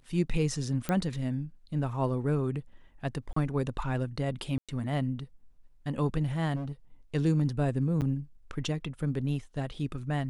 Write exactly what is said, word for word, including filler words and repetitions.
A few paces in front of him, in the hollow road, at the point where the pile of dead came to an end, an open hand, illumined by the moon, projected from beneath that heap of men.